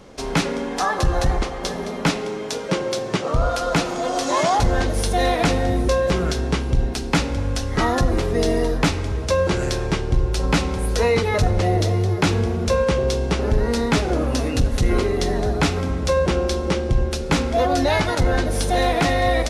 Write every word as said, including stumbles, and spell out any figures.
They'll never understand.